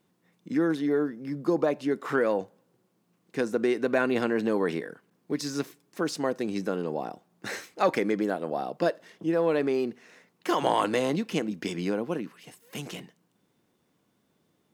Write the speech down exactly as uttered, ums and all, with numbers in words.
you're, you're, you go back to your krill because the, the bounty hunters know we're here, which is the first smart thing he's done in a while. Okay, maybe not in a while, but you know what I mean? Come on, man. You can't leave Baby Yoda. What are you, what are you thinking?